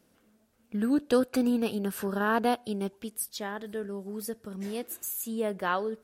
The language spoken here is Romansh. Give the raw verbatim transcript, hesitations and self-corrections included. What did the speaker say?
Lu tuttenina ina furada, ina piztgada dolorusa permiez sia gault